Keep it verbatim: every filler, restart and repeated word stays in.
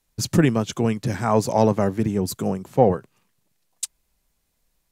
is pretty much going to house all of our videos going forward.